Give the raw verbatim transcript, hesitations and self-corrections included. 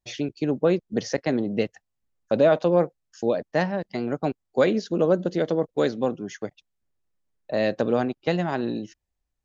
عشرين كيلو بايت بير سكند من الداتا. فده يعتبر في وقتها كان رقم كويس، ولغايه دلوقتي يعتبر كويس برضو مش وحش. آه طب لو هنتكلم على